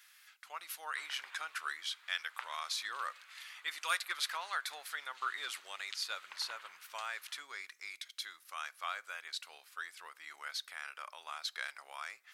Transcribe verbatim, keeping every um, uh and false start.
twenty-four Asian countries, and across Europe. If you'd like to give us a call, our toll-free number is one eight seven seven, five two eight, eight two five five. That is toll-free throughout the U S, Canada, Alaska, and Hawaii.